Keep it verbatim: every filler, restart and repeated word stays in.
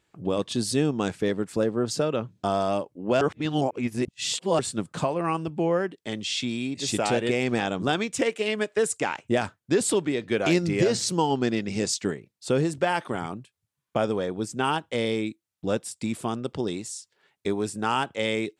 Welch's Zoom, my favorite flavor of soda. Uh, well, is a person of color on the board, and she decided, she took aim at him. Let me take aim at this guy. Yeah, this will be a good idea. In this moment in history. So his background, by the way, was not a let's defund the police. It was not a